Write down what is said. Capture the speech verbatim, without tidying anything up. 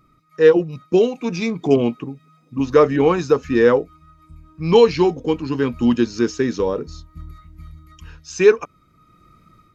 é um ponto de encontro dos Gaviões da Fiel no jogo contra o Juventude às dezesseis horas, ser